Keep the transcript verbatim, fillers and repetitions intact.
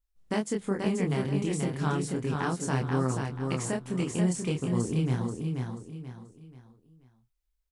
That's it for That's internet it for and decent comms with the outside world, world, except for the inescapable emails.